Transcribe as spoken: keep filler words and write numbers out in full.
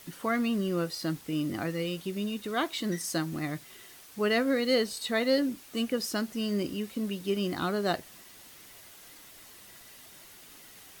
informing you of something? Are they giving you directions somewhere? Whatever it is, try to think of something that you can be getting out of that